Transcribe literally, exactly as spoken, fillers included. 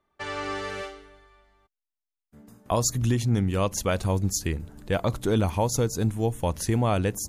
Ausgeglichen im Jahr zweitausendzehn. Der aktuelle Haushaltsentwurf war zehnmal letzten